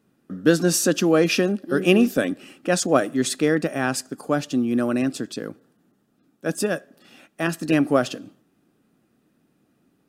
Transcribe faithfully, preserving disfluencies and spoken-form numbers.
business situation or mm-hmm. anything, guess what? You're scared to ask the question you know an answer to. That's it. Ask the damn question.